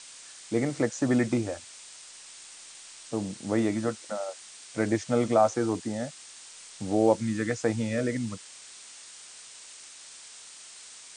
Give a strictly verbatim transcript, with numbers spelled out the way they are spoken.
लेकिन फ्लेक्सिबिलिटी है। तो वही है कि जो ट्रेडिशनल क्लासेस होती हैं वो अपनी जगह सही है, लेकिन